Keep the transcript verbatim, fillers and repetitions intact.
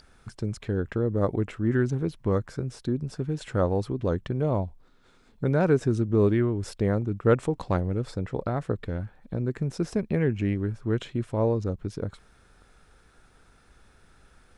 Langston's character about which readers of his books and students of his travels would like to know, and that is his ability to withstand the dreadful climate of Central Africa and the consistent energy with which he follows up his exploration.